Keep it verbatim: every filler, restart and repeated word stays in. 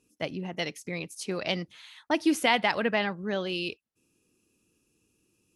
that you had that experience too. And like you said, that would have been a really